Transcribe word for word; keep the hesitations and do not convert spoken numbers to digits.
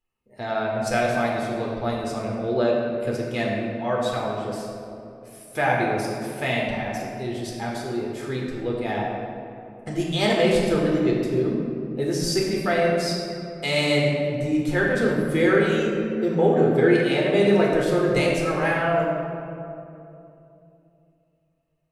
uh, and satisfying just to look playing this on an OLED, because again, the art style is just fabulous and fantastic. It is just absolutely a treat to look at. And the animations are really good too. Like, this is sixty frames, and the characters are very emotive, very animated, like they're sort of dancing around.